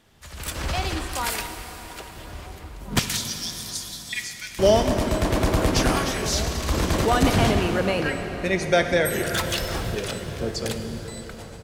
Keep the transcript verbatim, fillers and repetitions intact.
Enemy spotted. Long. Charges. One enemy remaining. Phoenix back there. Yeah, right side.